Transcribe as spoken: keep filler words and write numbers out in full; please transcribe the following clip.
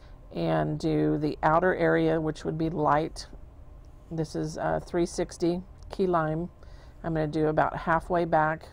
and do the outer area, which would be light. This is uh, three sixty key lime. I'm going to do about halfway back